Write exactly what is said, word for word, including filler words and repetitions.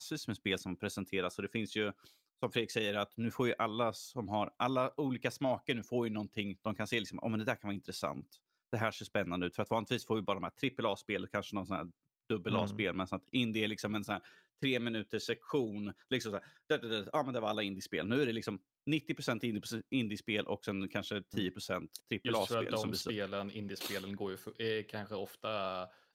massvis med spel som presenteras. Så det finns ju, som Fredrik säger, att nu får ju alla som har alla olika smaker, nu får ju någonting de kan se liksom, oh, men det där kan vara intressant. Det här ser spännande ut. För att vanligtvis får vi bara de här trippel A-spel och kanske någon sån här dubbel A-spel. Mm. Men så att indie är liksom en sån här tre minuters sektion. Liksom så här, det, det, det, ja men det var alla indiespel. Nu är det liksom nittio procent indiespel och sen kanske tio procent trippel A-spel. Just för att de spelen, indiespelen går ju för, är kanske ofta